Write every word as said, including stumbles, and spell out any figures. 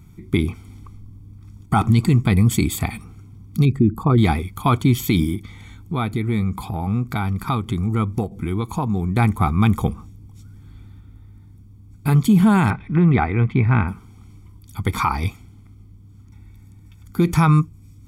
ปีปรับนี้ขึ้นไปถึง สี่แสน นี่คือข้อใหญ่ข้อที่สี่ว่าในเรื่องของการเข้าถึงระบบหรือว่าข้อมูลด้านความมั่นคงอันที่ห้าเรื่องใหญ่เรื่องที่ห้าเอาไปขายคือท